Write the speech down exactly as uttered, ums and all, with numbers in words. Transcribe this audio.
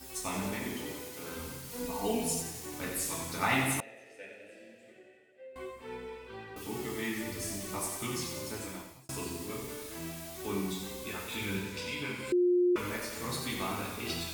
zwei Momente äh, Mahomes bei dreiundzwanzig so gewesen, das sind fast vierzig Prozent seiner Passversuche. Und ja, Cleveland, Cleveland, Max Crosby waren da echt